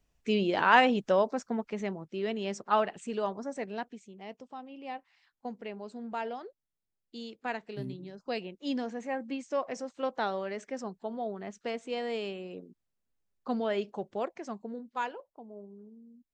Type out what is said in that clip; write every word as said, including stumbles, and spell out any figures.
actividades y todo, pues como que se motiven y eso. Ahora, si lo vamos a hacer en la piscina de tu familiar, compremos un balón y para que los Sí. niños jueguen. Y no sé si has visto esos flotadores que son como una especie de, como de icopor, que son como un palo, como un